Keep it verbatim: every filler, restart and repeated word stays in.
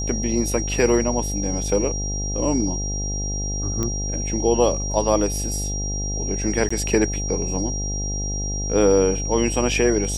bir insan kere oynamasın diye mesela. Tamam mı? Hı hı. Yani çünkü o da adaletsiz oluyor. Çünkü herkes kere pikler o zaman. Ee, oyun sana şey veriyor.